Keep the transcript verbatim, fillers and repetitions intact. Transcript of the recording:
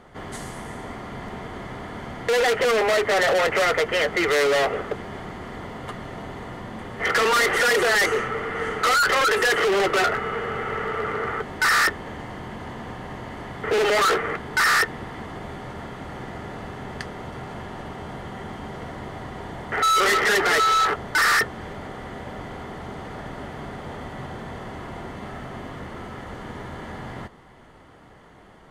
I got killing lights on that one truck. I can't see very well. Come on, straight back. Go toward the ditch a little bit. A little more. Right, straight back.